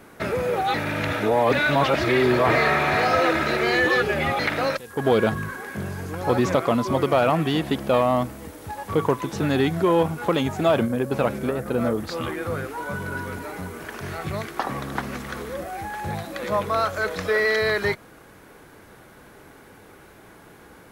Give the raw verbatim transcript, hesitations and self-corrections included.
Вот, наша skriva. På båret. Og de stakkarene som hadde bæret han, de fikk da forkortet sin rygg og forlenget sine armer betraktelig etter denne øvelsen.